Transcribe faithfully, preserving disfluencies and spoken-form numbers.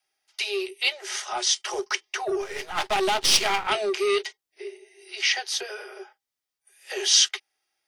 die Infrastruktur in Appalachia angeht, ich schätze, es